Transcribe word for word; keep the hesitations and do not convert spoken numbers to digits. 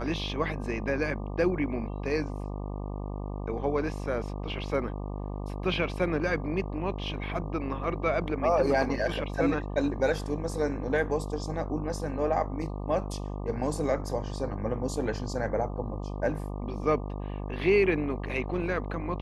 معلش واحد زي ده لعب دوري ممتاز وهو لسه ستاشر سنة، ستاشر سنة لعب مية ماتش لحد النهارده قبل ما اه يتم يعني تمنتاشر خلي سنة. خلي بلاش تقول مثلا انه لعب وهو ستاشر سنه، قول مثلا ان هو لعب مية ماتش لما وصل لعب سبعتاشر سنه، امال لما يوصل ل عشرين سنه يبقى لعب كام ماتش؟ ألف. بالظبط، غير انه ك- هيكون لعب كام ماتش